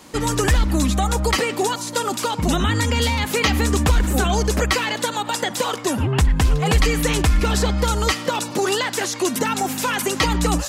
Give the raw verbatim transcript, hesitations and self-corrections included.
Todo mundo louco, estão no cubico, outros estão no copo. Mamãe Nanguele é a filha, vem do corpo. Saúde precária, tamo a bater torto. Eles dizem que hoje eu tô no topo. Letras que o Damo faz enquanto eu